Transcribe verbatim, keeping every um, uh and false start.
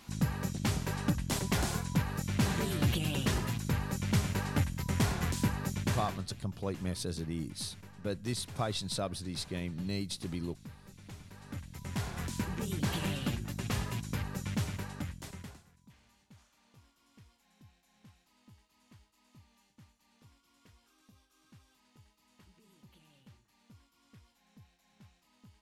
Department's a complete mess as it is, but this patient subsidy scheme needs to be looked.